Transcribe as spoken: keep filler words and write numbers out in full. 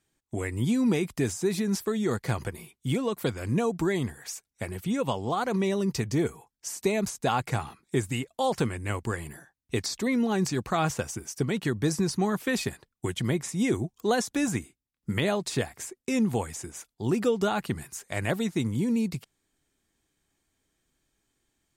When you make decisions for your company, you look for the no-brainers. And if you have a lot of mailing to do, Stamps dot com is the ultimate no-brainer. It streamlines your processes to make your business more efficient, which makes you less busy. Mail checks, invoices, legal documents, and everything you need to